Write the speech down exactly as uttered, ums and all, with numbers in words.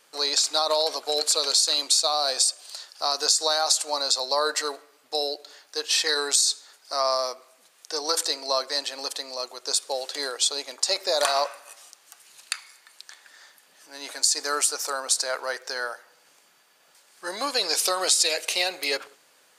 At least, not all the bolts are the same size. Uh, this last one is a larger bolt that shares uh, the lifting lug, the engine lifting lug with this bolt here. So you can take that out, and then you can see there's the thermostat right there. Removing the thermostat can be a